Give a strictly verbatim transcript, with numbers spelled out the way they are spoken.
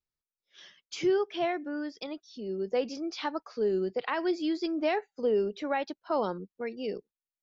Two caribous in a queue, they didn't have a clue that I was using their flue to write a poem for you.